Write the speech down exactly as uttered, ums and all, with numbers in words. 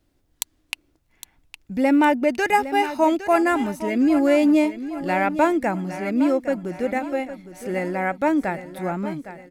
Blema gbedoɖaƒe xɔ ŋkɔ na moslemiwoe nye Larabanga moslemiwo ƒe gbedoɖaƒe si le Larabanga dua me.